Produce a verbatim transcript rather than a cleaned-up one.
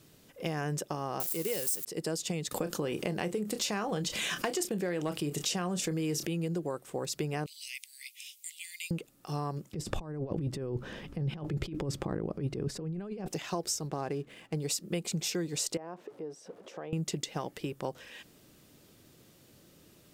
And uh, it is. It, it does change quickly. And I think the challenge, I've just been very lucky. The challenge for me is being in the workforce, being out of the library. Learning um, is part of what we do, and helping people is part of what we do. So when you know you have to help somebody and you're making sure your staff is trained to help people,